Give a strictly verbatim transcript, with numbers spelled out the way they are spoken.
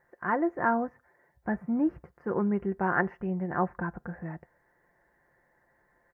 alles aus, was nicht zur unmittelbar anstehenden Aufgabe gehört.